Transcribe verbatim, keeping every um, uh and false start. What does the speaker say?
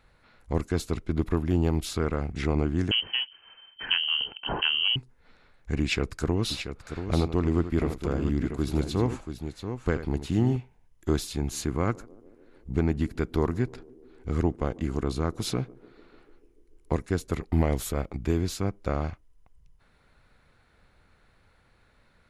Оркестр під управлінням сера Джона Вільямса, Річард Крос, Анатолій Вапіров та Юрій Кузнєцов, Пет Метіні, Остін Сівак, Бенедікте Торгет, група Ігора Закуса, оркестр Майлса Девіса та